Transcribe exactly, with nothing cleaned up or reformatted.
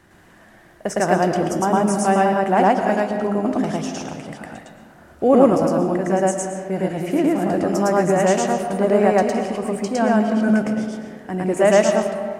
Es garantiert uns Meinungsfreiheit, Gleichberechtigung und Rechtsstaatlichkeit. Ohne unser Grundgesetz wäre die Vielfalt unserer Gesellschaft, von der wir ja täglich profitieren, nicht möglich. Eine Gesellschaft,